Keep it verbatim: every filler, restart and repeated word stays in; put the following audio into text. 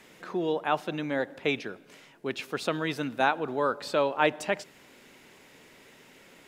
Cool alphanumeric pager, which for some reason that would work. So I text